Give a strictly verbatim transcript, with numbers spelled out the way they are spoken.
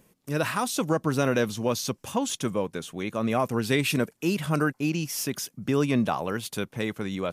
Yeah, the House of Representatives was supposed to vote this week on the authorization of eight hundred eighty-six billion dollars to pay for the U S